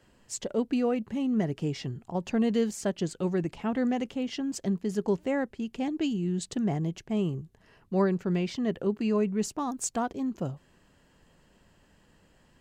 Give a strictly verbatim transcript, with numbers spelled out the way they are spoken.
to opioid pain medication. Alternatives such as over-the-counter medications and physical therapy can be used to manage pain. More information at opioid response dot info.